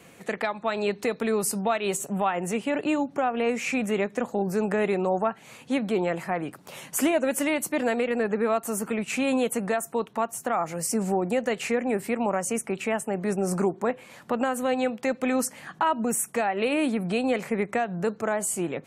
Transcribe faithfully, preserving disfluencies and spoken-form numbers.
Директор компании Т плюс Борис Вайнзихер и управляющий директор холдинга Ренова Евгений Ольховик. Следователи теперь намерены добиваться заключения этих господ под стражу. Сегодня дочернюю фирму российской частной бизнес-группы под названием Т плюс обыскали, Евгения Ольховика допросили.